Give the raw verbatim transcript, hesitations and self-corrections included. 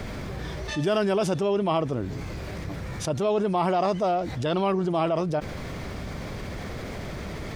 విజయనగరం జిల్లా సత్యబాబు గురించి మాట్లాడుతున్నాడు. సత్యబాబు గురించి మాట్లాడే అర్హత జగన్మోహన్ గురించి మాట్లాడే అర్హత